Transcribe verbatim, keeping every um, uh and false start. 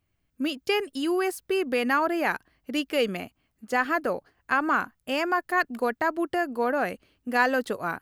ᱢᱤᱫᱴᱟᱝ U S P ᱵᱮᱱᱟᱣ ᱨᱮᱭᱟᱜ ᱨᱤᱠᱟᱹᱭ ᱢᱮ ᱡᱟᱦᱟᱸ ᱫᱚ ᱟᱢᱟᱜ ᱮᱢ ᱟᱠᱟᱫ ᱜᱚᱴᱟᱵᱩᱴᱟᱹ ᱜᱚᱲᱚᱭ ᱜᱟᱞᱚᱪᱚᱜᱼᱟ ᱾